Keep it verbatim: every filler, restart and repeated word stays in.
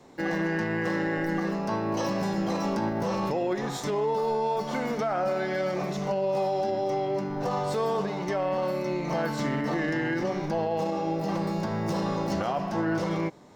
For you soared through valiant cold, so the young might see them all. Not prison